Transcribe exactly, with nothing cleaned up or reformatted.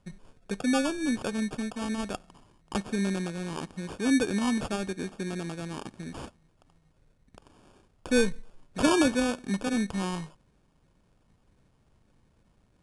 da kuma wannan ƙarancin kwana da ake mana magana a kansu, wanda Imamu Sadiq yake mana magana a kansu. To za mu ga mu karanta